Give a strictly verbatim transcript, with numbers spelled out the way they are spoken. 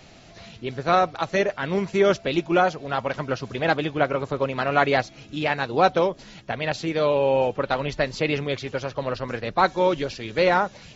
Y empezó a hacer anuncios, películas, una por ejemplo su primera película creo que fue con Imanol Arias y Ana Duato. También ha sido protagonista en series muy exitosas como Los hombres de Paco, Yo soy Bea.